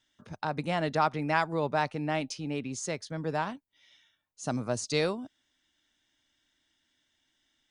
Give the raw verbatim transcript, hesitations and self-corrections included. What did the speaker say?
uh, began adopting that rule back in nineteen eighty-six. Remember that? Some of us do.